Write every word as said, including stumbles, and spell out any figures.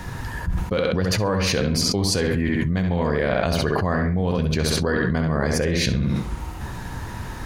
But rhetoricians also viewed memoria as requiring more than just rote memorization.